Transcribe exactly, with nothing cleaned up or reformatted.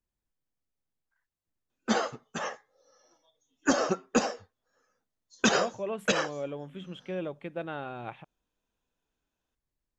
اه خلاص، لو لو مفيش مشكلة، لو كده انا